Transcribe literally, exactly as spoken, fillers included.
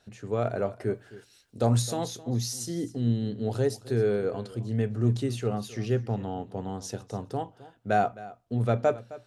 tu vois? Alors que dans le sens où si on, on reste, euh, entre guillemets, bloqué sur un sujet pendant, pendant un certain temps, bah, on va pas